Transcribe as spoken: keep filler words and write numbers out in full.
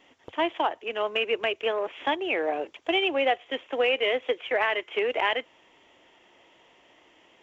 So I thought, you know, maybe it might be a little sunnier out. But anyway, that's just the way it is. It's your attitude. Attitude.